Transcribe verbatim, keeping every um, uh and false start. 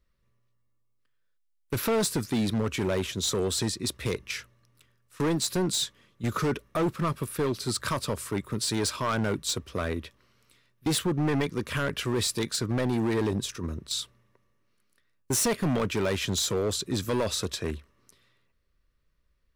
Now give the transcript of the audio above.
The first of these modulation sources is pitch. For instance, you could open up a filter's cutoff frequency as higher notes are played. This would mimic the characteristics of many real instruments. The second modulation source is velocity.